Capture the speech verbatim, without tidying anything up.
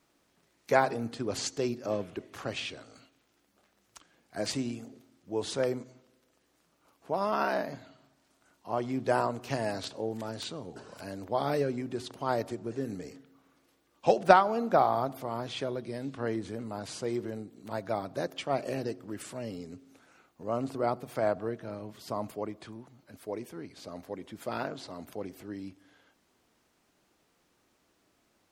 got into a state of depression. As he will say, "Why are you downcast, O my soul? And why are you disquieted within me? Hope thou in God, for I shall again praise him, my Savior and my God." That triadic refrain runs throughout the fabric of Psalm forty-two and forty-three. Psalm forty-two five, Psalm forty-three